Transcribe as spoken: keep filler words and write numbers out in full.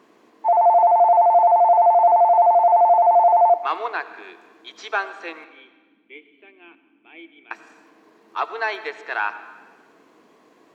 まもなくいちばん線に列車が参ります。危ないですから